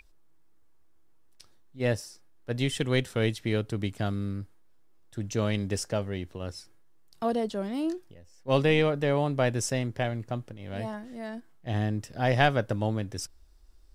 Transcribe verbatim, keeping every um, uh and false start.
Yes, but you should wait for H B O to become to join Discovery Plus. Oh, they're joining? Yes. Well, they are they're owned by the same parent company, right? Yeah, yeah. And I have at the moment this